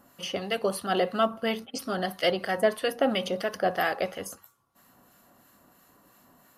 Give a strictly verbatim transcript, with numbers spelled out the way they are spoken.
შემდეგ ოსმალებმა ბერთის მონასტერი გაძარცვეს და მეჩეთად გადააკეთეს.